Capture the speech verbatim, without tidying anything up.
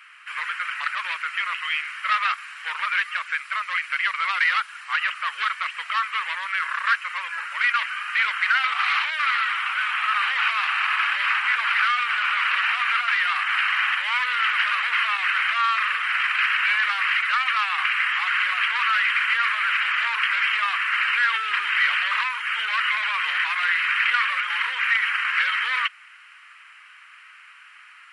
Totalmente desmarcado, atención a su entrada por la derecha, centrando al interior del área. Allá está Huertas tocando, el balón es rechazado por Molinos. Tiro final y gol del Zaragoza. Con tiro final desde el frontal del área. Gol de Zaragoza a pesar de la tirada hacia la zona izquierda de su portería de Urrutia. Morortu ha clavado a la izquierda de Urruti el gol.